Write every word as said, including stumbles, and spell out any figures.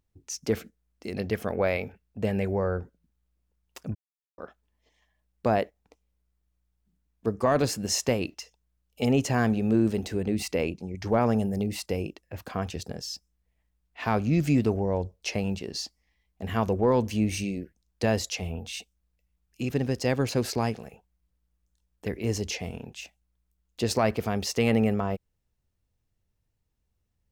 It's different in a different way than they were before. But regardless of the state, anytime you move into a new state and you're dwelling in the new state of consciousness, how you view the world changes, and how the world views you does change, even if it's ever so slightly. There is a change. Just like if I'm standing in my